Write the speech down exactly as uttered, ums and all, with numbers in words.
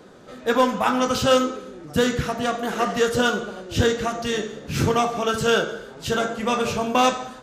এবং বাংলাদেশের যেই খাতে আপনি হাত দিয়েছেন সেই খাতটি সোনা ফলেছে, সেটা কিভাবে সম্ভব?